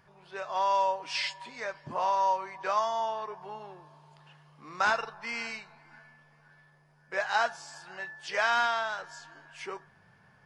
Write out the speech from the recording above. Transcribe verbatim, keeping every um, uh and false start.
روز آشتی پایدار بود، مردی به عزم جزم چو